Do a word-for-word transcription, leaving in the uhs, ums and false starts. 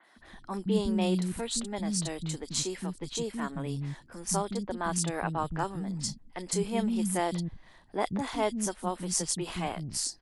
On being made First Minister to the chief of the Ji family, consulted the master about government, and to him he said, "Let the heads of officers be heads,